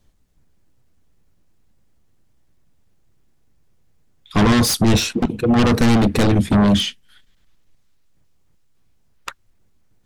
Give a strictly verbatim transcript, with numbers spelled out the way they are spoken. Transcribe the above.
خلاص ماشي، ممكن مرة تانية نتكلم فيه، ماشي.